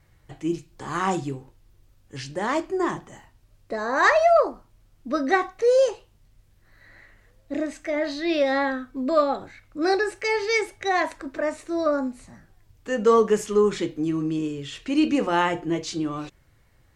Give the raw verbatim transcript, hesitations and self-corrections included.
А ты Таю ждать надо. Таю? Богатырь? Расскажи, а, бабушка, ну расскажи сказку про солнце. Ты долго слушать не умеешь, перебивать начнешь.